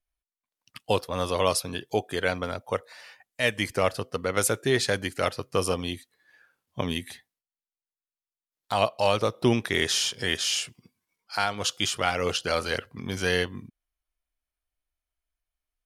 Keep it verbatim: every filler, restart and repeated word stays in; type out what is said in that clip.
ott van az, ahol azt mondja, hogy oké, okay, rendben, akkor eddig tartott a bevezetés, eddig tartott az, amíg, amíg altattunk, és, és álmos kisváros, de azért, azért